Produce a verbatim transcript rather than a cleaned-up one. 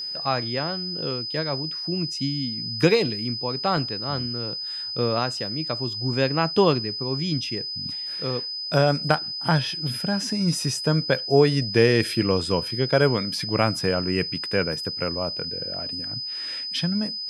Ariane chiar a avut funcții grele, importante, da? În Asia Mică, a fost guvernator de provincie. Da, aș vrea să insistăm pe o idee filozofică care, bun, siguranța e a lui Epictet, dar este preluată de Arian, și anume